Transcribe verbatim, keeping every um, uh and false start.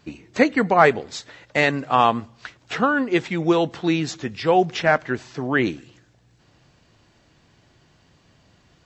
Take your Bibles and um, turn, if you will, please, to Job chapter three.